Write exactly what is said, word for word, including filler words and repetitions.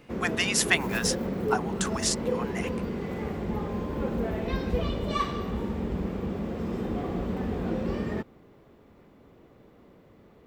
With these fingers, I will twist your neck.